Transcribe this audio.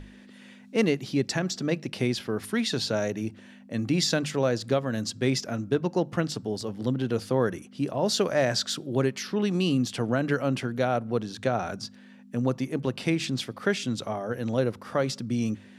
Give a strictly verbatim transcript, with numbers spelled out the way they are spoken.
In it, he attempts to make the case for a free society and decentralized governance based on biblical principles of limited authority. He also asks what it truly means to render unto God what is God's, and what the implications for Christians are in light of Christ being